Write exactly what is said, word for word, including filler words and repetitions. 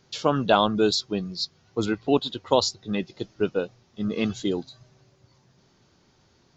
from downburst winds was reported across the Connecticut River in Enfield.